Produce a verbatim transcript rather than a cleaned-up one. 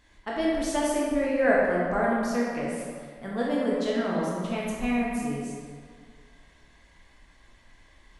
I've been processing through Europe like Barnum Circus and living with generals and transparencies.